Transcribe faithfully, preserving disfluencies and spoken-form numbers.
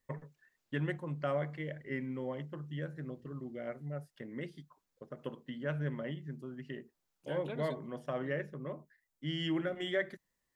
y él me contaba que eh, no hay tortillas en otro lugar más que en México, o sea, tortillas de maíz. Entonces dije, Ah, oh, claro, sí. wow, no sabía eso, ¿no? Y una amiga que